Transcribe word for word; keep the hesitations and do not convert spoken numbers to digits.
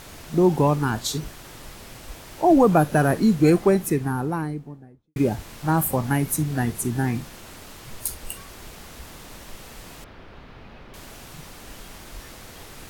n'oge ọ na-achị. O webatara igwe ekwentị n'ala anyị bụ Naịjirịa n'afọ nineteen ninety-nine.